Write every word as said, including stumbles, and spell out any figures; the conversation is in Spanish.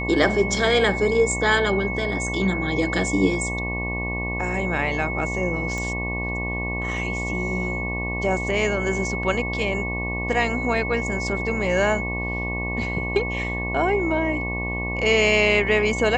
Y la fecha de la feria está a la vuelta de la esquina, ma, ya casi es. Ay, mae, la fase dos. Ay, sí, ya sé, donde se supone que entra en juego el sensor de humedad. Ay, mae. Eh, revisó la